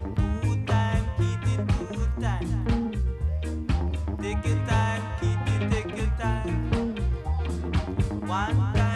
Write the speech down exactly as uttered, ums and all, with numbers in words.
Take your time, keep it, take your time. One time.